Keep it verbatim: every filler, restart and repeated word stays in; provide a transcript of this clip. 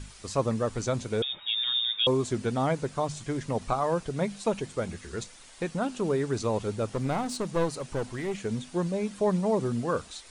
The Southern representatives, those who denied the constitutional power to make such expenditures, it naturally resulted that the mass of those appropriations were made for Northern works.